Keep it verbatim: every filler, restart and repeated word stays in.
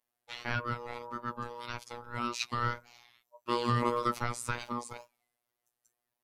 هممون بابا رفتیم رشگاه به یارو میگفتن سربازه.